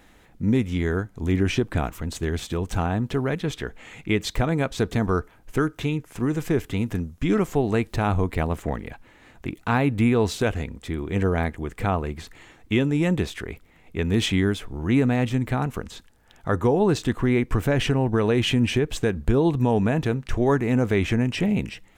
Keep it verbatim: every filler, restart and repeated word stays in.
Mid-Year Leadership Conference. There's still time to register. It's coming up September thirteenth through the fifteenth in beautiful Lake Tahoe, California. The ideal setting to interact with colleagues in the industry in this year's Reimagine Conference. Our goal is to create professional relationships that build momentum toward innovation and change.